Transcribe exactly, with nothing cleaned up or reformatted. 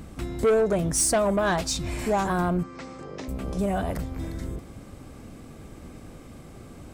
building so much. Yeah. Um, you know.